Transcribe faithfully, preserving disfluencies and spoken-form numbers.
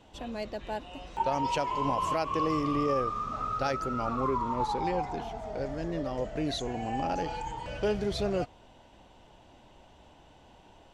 Și mai departe. Am și acum fratele Ilie, taică-mi a murit, Dumnezeu să-l ierte, și venind am aprins o lumânare pentru sănătate.